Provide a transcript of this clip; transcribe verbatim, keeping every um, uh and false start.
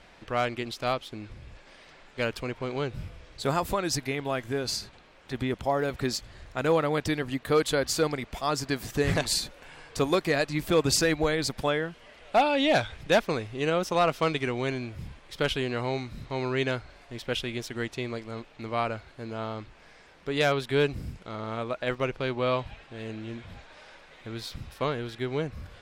Pride in getting stops and got a twenty-point win. So how fun is a game like this to be a part of? Because I know when I went to interview Coach, I had so many positive things to look at. Do you feel the same way as a player? Oh, uh, yeah, definitely. You know, it's a lot of fun to get a win, and especially in your home home arena, especially against a great team like Nevada. And um, but, yeah, it was good. Uh, everybody played well, and you know, it was fun. It was a good win.